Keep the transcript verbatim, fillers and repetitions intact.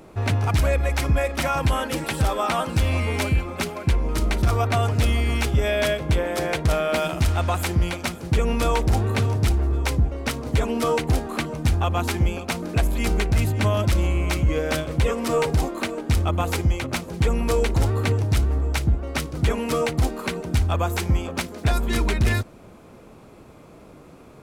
I pray make you make your money to shower on me, shower on me, yeah, yeah. Uh, Abasimi, young Mel Cook, young Mel Cook, Abasimi, let's sleep with this money, yeah. Young Mel Cook, Abasimi, young Mel Cook, young Mel Cook, Abasimi, let's sleep with this.